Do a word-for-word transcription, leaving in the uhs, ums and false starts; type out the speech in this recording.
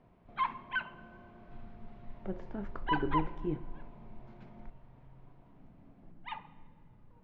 подставка под ободки.